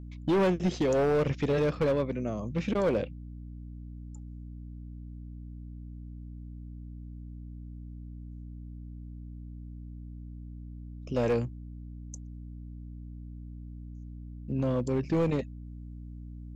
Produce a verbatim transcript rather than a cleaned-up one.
Yo igual dije, oh, respirar debajo del agua, pero no, prefiero volar. Claro. No, por último en el,